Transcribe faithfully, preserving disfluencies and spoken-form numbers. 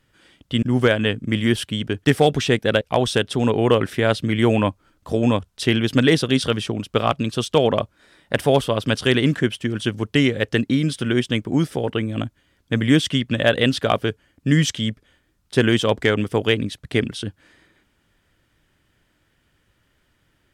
de nuværende miljøskibe. Det forprojekt er der afsat to hundrede og otteoghalvfjerds millioner kroner til. Hvis man læser Rigsrevisionens beretning, så står der, at Forsvarets Materielle Indkøbsstyrelse vurderer, at den eneste løsning på udfordringerne med miljøskibene er at anskaffe nye skib til at løse opgaven med forureningsbekæmpelse.